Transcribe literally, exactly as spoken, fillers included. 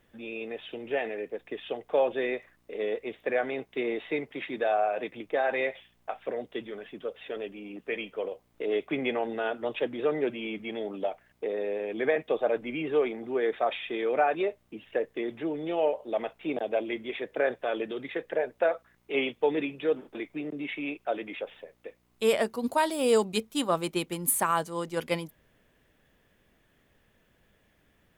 di nessun genere, perché sono cose eh, estremamente semplici da replicare a fronte di una situazione di pericolo, e quindi non, non c'è bisogno di, di nulla. Eh, l'evento sarà diviso in due fasce orarie: il sette giugno la mattina dalle dieci e trenta alle dodici e trenta e il pomeriggio dalle quindici alle diciassette. E eh, con quale obiettivo avete pensato di organizzare?